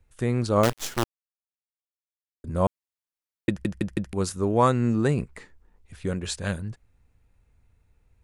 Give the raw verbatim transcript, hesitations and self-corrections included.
Things are true. No, it, it, it, it was the one link, if you understand.